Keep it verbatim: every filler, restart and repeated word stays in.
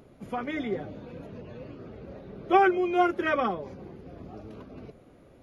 Familia. Todo el mundo al trabajo.